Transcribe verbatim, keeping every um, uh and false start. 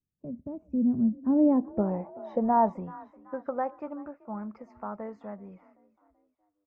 His best student was Ali Akbar Shahnazi, who collected and performed his father's radif.